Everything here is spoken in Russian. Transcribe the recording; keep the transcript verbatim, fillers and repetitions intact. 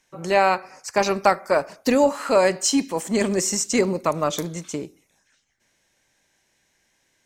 для, скажем так, трех типов нервной системы там, наших детей?